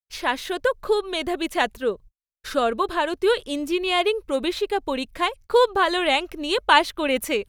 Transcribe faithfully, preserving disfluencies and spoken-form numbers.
শাশ্বত খুব মেধাবী ছাত্র। সর্বভারতীয় ইঞ্জিনিয়ারিং প্রবেশিকা পরীক্ষায় খুব ভালো র‍্যাঙ্ক নিয়ে পাশ করেছে।